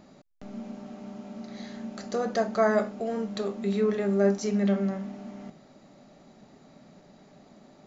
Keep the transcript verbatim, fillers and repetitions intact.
Кто такая унту Юлия Владимировна?